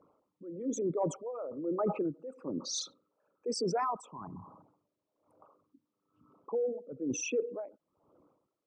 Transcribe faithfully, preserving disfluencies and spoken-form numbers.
We're using God's word. We're making a difference. This is our time. Paul had been shipwrecked.